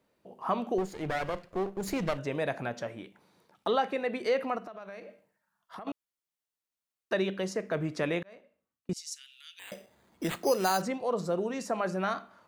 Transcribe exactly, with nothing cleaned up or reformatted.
हमको उस इबादत को उसी दर्जे में रखना चाहिए। अल्लाह के नबी एक मरतबा गए, हम तरीके से कभी चले गए, किसी साल ना गए। इसको लाजिम और ज़रूरी समझना